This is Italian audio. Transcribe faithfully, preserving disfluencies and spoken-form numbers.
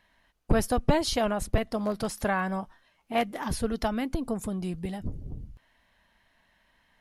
Questo pesce ha un aspetto molto strano ed assolutamente inconfondibile.